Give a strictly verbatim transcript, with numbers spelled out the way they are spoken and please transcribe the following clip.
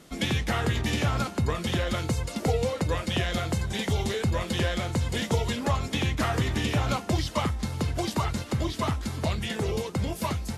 The Caribbean, run the islands. Oh, run the islands. We going run the islands. We going run the Caribbean. Push back, push back, push back. On the road, move fast.